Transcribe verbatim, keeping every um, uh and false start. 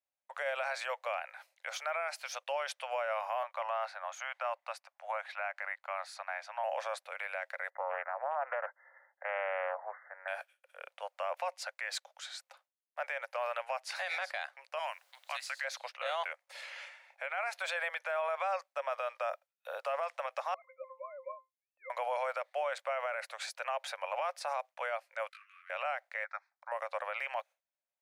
Okei, lähes jokainen. Jos närästys on toistuva ja hankalaa, sen on syytä ottaa sitten puheeksi lääkärin kanssa. Näin sanoo osastoylilääkäri Pauliina Maander ee, HUSin e, tuota, vatsakeskuksesta. Mä en tiedä, että on tämmöinen vatsakeskus. En mäkään. Mutta on. Vatsakeskus siis, löytyy. Ja närästys ei nimittäin ole välttämätöntä, tai välttämättä harmitonta vaivaa, jonka voi hoitaa pois päiväjärjestyksestä napsimalla vatsahappoja, neutraalia lääkkeitä, ruokatorven limakkeita